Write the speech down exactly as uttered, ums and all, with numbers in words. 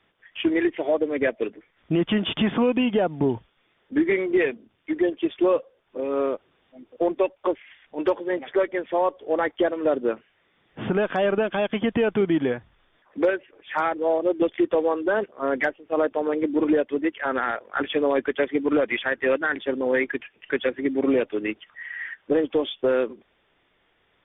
Shu militsiya xodimi gapirdi. Nechinchi chislo degan bu? Bugungi, bugun chislo o'n to'qqiz, o'n to'qqizinchi chislo kun soat o'n ikki yarimlarda. Sizlar qayerdan qayerga ketayotdinglar? Biz Shahardori Do'stlik tomonidan Gasinsalay tomonga burilyotdik. Ana Alisher Navoiy ko'chasiga burilyotdik. Shayxtevadan Alisher Navoiy ko'chasiga burilyotdik. Birinchi to'sdi